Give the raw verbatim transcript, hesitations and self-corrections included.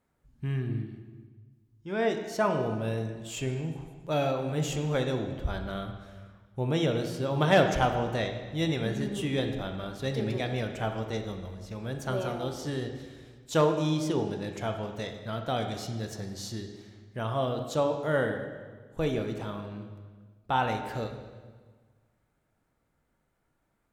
嗯，因为像我们巡呃我们巡回的舞团呢、啊，我们有的时候我们还有 travel day， 因为你们是剧院团嘛，所以你们应该没有 travel day 这种东西。我们常常都是周一是我们的 travel day， 然后到一个新的城市，然后周二会有一堂芭蕾课。